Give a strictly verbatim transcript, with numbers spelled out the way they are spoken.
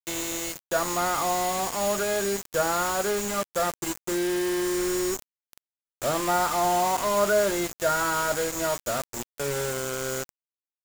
Chama ore chare nyokaputi Chama ore chare nyokaputi